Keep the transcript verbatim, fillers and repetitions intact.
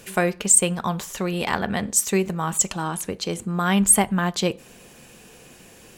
focusing on three elements through the masterclass, which is mindset magic,